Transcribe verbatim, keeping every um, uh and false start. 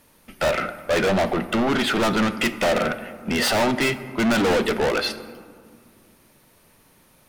kitarr, vaid oma kultuuri sulandunud kitarr nii soundi kui meloodia poolest.